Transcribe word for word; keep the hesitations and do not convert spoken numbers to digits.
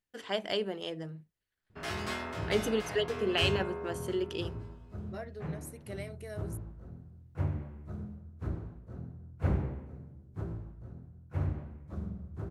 في حياة أي بني آدم. أنتِ بالنسبة لِك العيلة بتمثّل لِك إيه؟ برضه نفس الكلام كده بالض